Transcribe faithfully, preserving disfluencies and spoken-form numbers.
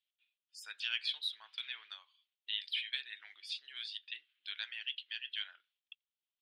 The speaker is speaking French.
Sa direction se maintenait au nord, et il suivait les longues sinuosités de l'Amérique méridionale.